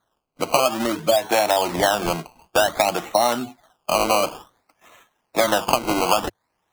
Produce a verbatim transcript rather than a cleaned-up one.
the positives back then, I was young and that kind of fun. I don't know if then there's hundreds of other